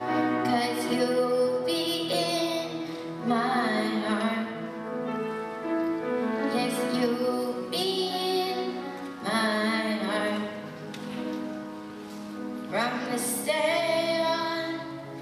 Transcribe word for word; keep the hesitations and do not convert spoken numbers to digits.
'cause you'll be in my heart. Yes, you'll be in my heart. Promise to stay